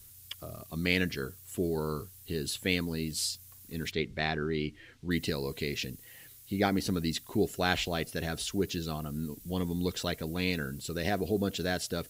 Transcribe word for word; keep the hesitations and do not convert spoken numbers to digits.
uh, a manager for his family's Interstate Battery retail location. He got me some of these cool flashlights that have switches on them. One of them looks like a lantern. So they have a whole bunch of that stuff.